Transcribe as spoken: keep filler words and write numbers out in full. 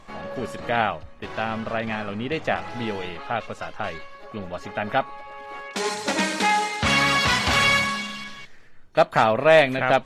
ของโควิด สิบเก้า ติดตามรายงานเหล่านี้ได้จาก วี โอ เอ ภาคภาษาไทยกรุงวอชิงตันครับครับข่าวแรกนะครับ